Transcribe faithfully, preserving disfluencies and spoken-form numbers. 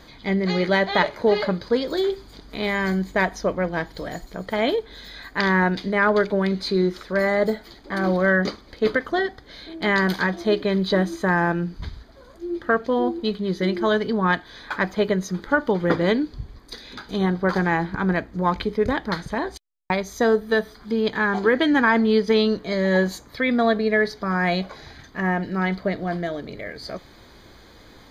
And then we let that cool completely, and that's what we're left with, okay? Um, now we're going to thread our paper clip, and I've taken just some purple. You can use any color that you want. I've taken some purple ribbon, and we're gonna, I'm gonna walk you through that process. Okay, so the, the um, ribbon that I'm using is three millimeters by um, nine point one millimeters. So